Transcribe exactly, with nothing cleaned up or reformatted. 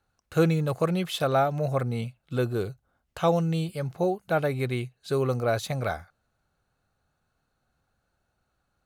धोनि नखरनि फिसाला महरनि लोगो टाउननि एमफौ दादागिरि जौ लोंग्रा सेंग्रा।